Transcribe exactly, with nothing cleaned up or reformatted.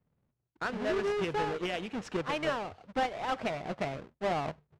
I'm never skipping it. Yeah, you can skip it. I know, but okay, okay. Well,